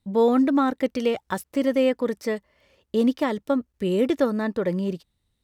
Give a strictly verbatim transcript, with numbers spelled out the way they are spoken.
bond മാർക്കറ്റിലെ അസ്ഥിരതയെക്കുറിച്ച് എനിക്ക് അൽപ്പം പേടി തോന്നാൻ തുടങ്ങിയിരി